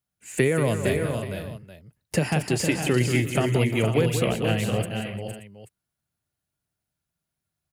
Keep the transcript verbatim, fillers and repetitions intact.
fair on them to have to sit through you fumbling your website name off.